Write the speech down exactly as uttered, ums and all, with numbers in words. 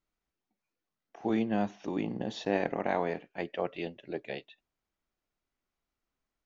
Pwy wnaeth ddwyn y sêr o'r awyr a'i dodi yn dy lygaid?